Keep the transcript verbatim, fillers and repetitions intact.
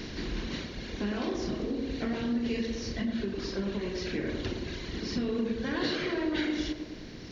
but also around the gifts and fruits of the Holy Spirit. So that's where I want to